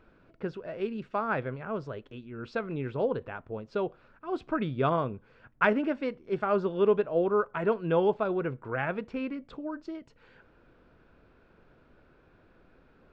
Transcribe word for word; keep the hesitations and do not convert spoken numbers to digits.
because eighty-five, I mean, I was like eight years, seven years old at that point, so I was pretty young. I think if it, if I was a little bit older, I don't know if I would have gravitated towards it.